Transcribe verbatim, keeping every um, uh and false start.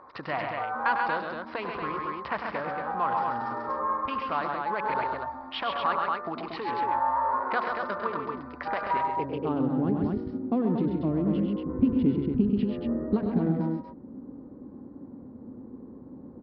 Today, Asda, Sainsbury's, Tesco, Morrisons. Eastside, regular. Shelf height, forty-two. Gusts of wind expected in the Isle of Wight. Orange is orange, peach is peach, blackcurrant